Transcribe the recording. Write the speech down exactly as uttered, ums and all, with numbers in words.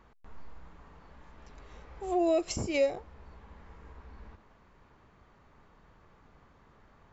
вовсе